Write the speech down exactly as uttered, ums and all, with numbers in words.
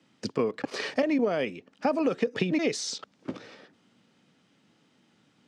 the book. Anyway, have a look at penis.